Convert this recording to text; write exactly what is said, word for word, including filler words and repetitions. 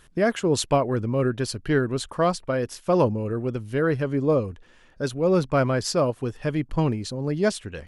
The actual spot where the motor disappeared was crossed by its fellow motor with a very heavy load, as well as by myself with heavy ponies only yesterday.